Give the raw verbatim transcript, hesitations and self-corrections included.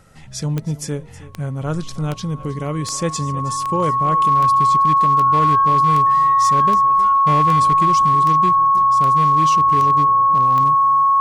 se umetnice na različite načine poigravaju sećanjima na svoje bake, nastojeći pritom da bolje upoznaju sebe. O ovoj nesvakidašnjoj izložbi saznajemo više u prilogu Alane